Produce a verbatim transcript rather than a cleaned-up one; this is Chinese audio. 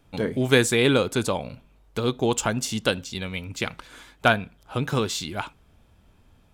对 Uwe Seeler 这种德国传奇等级的名将，但很可惜啦，